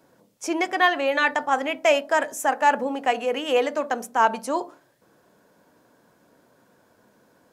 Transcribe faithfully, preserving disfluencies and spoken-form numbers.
ചിന്നക്കനാൽ വേണാട്ട് പതിനെട്ട് ഏക്കർ സർക്കാർ ഭൂമി കയ്യേറി ഏലത്തോട്ടം സ്ഥാപിച്ചു.